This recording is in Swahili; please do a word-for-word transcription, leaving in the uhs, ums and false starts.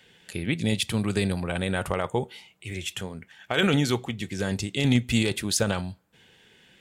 ebiri n'ekitundu then omulala naye n'atwalako ebiri ekitundu. Ate nno nyinza okujjukiza nti N U P yakyusa namu